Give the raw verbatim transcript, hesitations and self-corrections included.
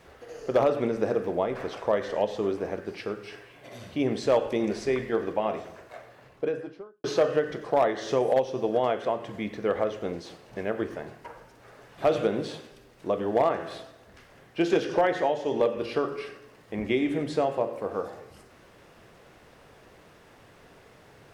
For the husband is the head of the wife, as Christ also is the head of the church, he himself being the Savior of the body. But as the church is subject to Christ, so also the wives ought to be to their husbands in everything. Husbands, love your wives, just as Christ also loved the church and gave himself up for her,